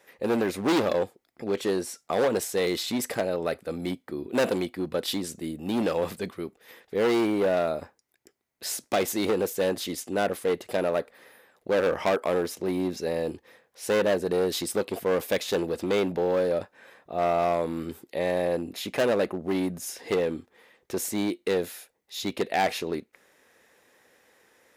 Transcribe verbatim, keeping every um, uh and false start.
And then there's Riho, which is, I want to say, she's kind of like the Miku. Not the Miku, but she's the Nino of the group. Very uh, spicy in a sense. She's not afraid to kind of like wear her heart on her sleeves and say it as it is. She's looking for affection with Main Boy. Uh, um, and she kind of like reads him to see if she could actually